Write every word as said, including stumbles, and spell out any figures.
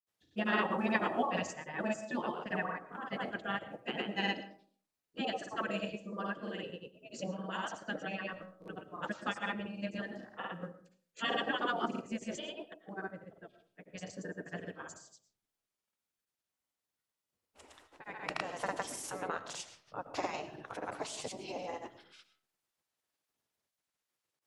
Ja meidän opettajana was still up there were and then yes, somebody is luckily using the last of the day of the time in New Zealand, um, trying to find out what's existing or I guess is the better past. Okay, thank you so much. Okay, I've got a question here.